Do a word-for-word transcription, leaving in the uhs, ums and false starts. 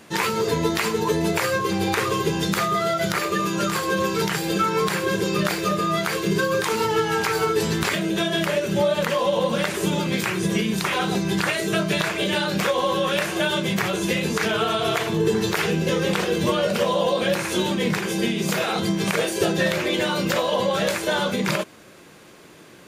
Injusticia, se está terminando esta mi